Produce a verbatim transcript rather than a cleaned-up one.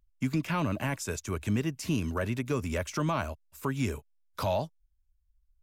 you can count on access to a committed team ready to go the extra mile for you. Call,